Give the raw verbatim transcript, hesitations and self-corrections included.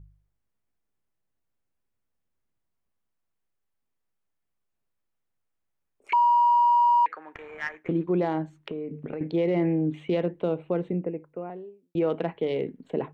Como que hay películas que requieren cierto esfuerzo intelectual y otras que se las